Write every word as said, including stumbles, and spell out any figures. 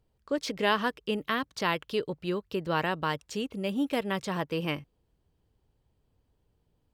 कुछ ग्राहक इन app chat के उपयोग के द्वारा बातचीत नहीं करना चाहते हैं।